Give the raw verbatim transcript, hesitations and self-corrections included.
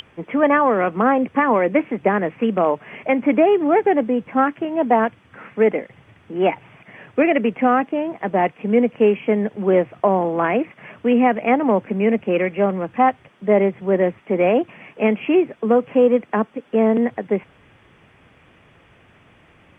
To an hour of Mind Power, this is Donna Sebo, and today we're going to be talking about critters. Yes, we're going to be talking about communication with all life. We have animal communicator Joan Raquette that is with us today, and she's located up in the